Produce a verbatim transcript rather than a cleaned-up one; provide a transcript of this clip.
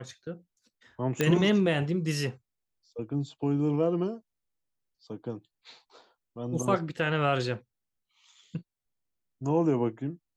çıktı. Tamam, benim sus. En beğendiğim dizi. Sakın spoiler verme. Sakın. Ben Ufak daha... bir tane vereceğim. Ne oluyor bakayım?